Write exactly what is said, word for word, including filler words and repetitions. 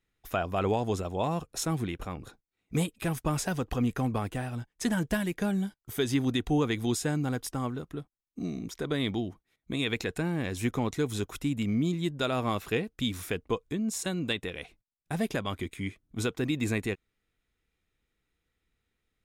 pour faire valoir vos avoirs sans vous les prendre. Mais quand vous pensez à votre premier compte bancaire, tu sais, dans le temps à l'école, là, vous faisiez vos dépôts avec vos scènes dans la petite enveloppe. Là. Hum, c'était bien beau. Mais avec le temps, ce vieux compte-là vous a coûté des milliers de dollars en frais, puis vous ne faites pas une scène d'intérêt. Avec la Banque Q, vous obtenez des intérêts